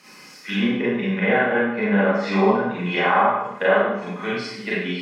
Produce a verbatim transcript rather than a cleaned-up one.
fliegen in mehreren Generationen im Jahr und werden von künstlichen